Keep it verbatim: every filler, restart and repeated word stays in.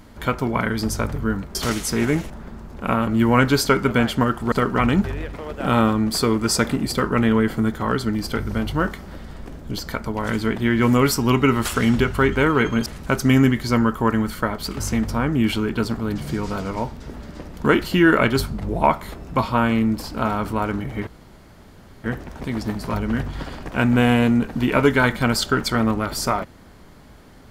cut the wires inside the room. Started saving. Um, you want to just start the benchmark, start running. Um, so the second you start running away from the cars when you start the benchmark, just cut the wires right here. You'll notice a little bit of a frame dip right there, right when it's, that's mainly because I'm recording with Fraps at the same time. Usually it doesn't really feel that at all. Right here, I just walk behind uh, Vladimir here. Here. I think his name's Vladimir. And then the other guy kind of skirts around the left side.